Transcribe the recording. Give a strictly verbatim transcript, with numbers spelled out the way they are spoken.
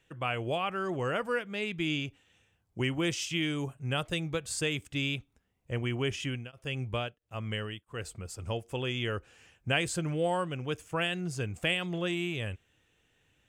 by water, wherever it may be, we wish you nothing but safety, and we wish you nothing but a Merry Christmas. And hopefully you're nice and warm and with friends and family and